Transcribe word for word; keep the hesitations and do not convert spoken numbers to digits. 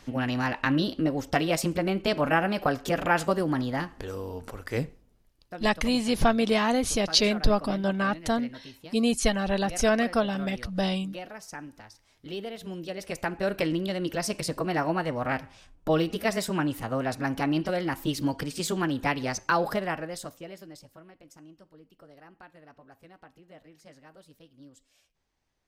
ningún animal. A mí me gustaría simplemente borrarme cualquier rasgo de humanidad. ¿Pero por qué? La crisi familiare si accentua quando Nathan inizia una relazione con la McBain. Guerras santas, líderes mundiales que están peor que el niño de mi clase que se come la goma de borrar, políticas deshumanizadoras, blanqueamiento del nazismo, crisis humanitarias, auge de las redes sociales donde se forma el pensamiento político de gran parte de la población a partir de reels sesgados y fake news.